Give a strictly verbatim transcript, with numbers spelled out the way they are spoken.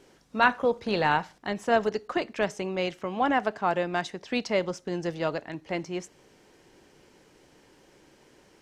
mackerel pilaf, and serve with a quick dressing made from one avocado mashed with three tablespoons of yogurt and plenty of